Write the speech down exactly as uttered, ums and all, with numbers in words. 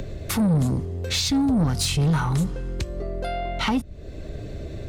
父母生我劬劳，孩